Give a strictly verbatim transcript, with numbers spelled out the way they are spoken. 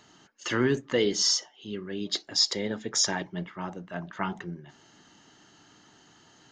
Through this he reached a state of excitement rather than drunkenness.